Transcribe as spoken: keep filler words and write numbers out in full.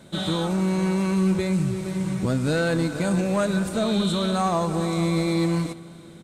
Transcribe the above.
به وذلك هو الفوز العظيم.